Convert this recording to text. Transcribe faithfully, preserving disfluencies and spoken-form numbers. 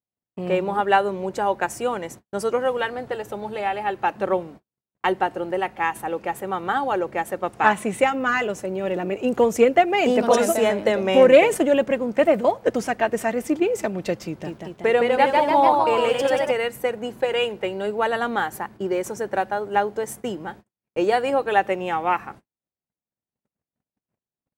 uh-huh. que hemos hablado en muchas ocasiones. Nosotros regularmente le somos leales al patrón, al patrón de la casa, a lo que hace mamá o a lo que hace papá. Así sea malo, señores, inconscientemente. Inconscientemente. Por eso, por eso yo le pregunté de dónde tú sacaste esa resiliencia, muchachita. Pero, Pero mira, mira cómo el hecho de querer ser diferente y no igual a la masa, y de eso se trata la autoestima, ella dijo que la tenía baja.